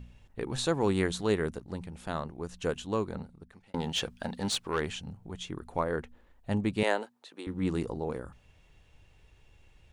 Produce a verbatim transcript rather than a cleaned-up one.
It was several years later that Lincoln found with Judge Logan the companionship and inspiration which he required, and began to be really a lawyer.